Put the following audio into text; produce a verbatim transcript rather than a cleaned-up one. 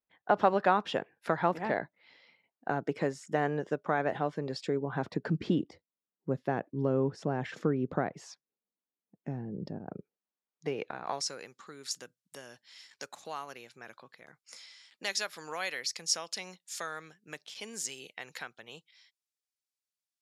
a public option for healthcare, yeah. uh, because then the private health industry will have to compete with that low slash free price. And um, they uh, also improves the, the the quality of medical care. Next up from Reuters, consulting firm McKinsey and Company